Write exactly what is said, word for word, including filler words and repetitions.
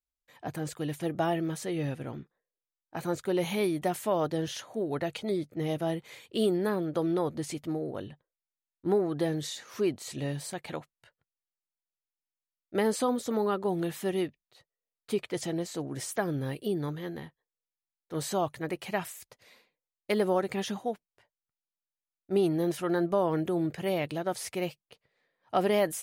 att han skulle förbarma sig över dem, att han skulle hejda faderns hårda knytnävar innan de nådde sitt mål, moderns skyddslösa kropp. Men som så många gånger förut tycktes hennes ord stanna inom henne. De saknade kraft, eller var det kanske hopp? Minnen från en barndom präglad av skräck, av rädsla